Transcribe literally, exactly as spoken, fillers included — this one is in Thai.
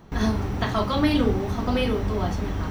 แต่เขาก็ไม่รู้เขาก็ไม่รู้ตัวใช่ไหมคะ